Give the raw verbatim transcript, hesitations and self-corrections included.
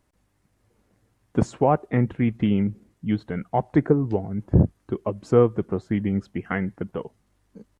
The SWAT entry team used an optical wand to observe the proceedings behind the door.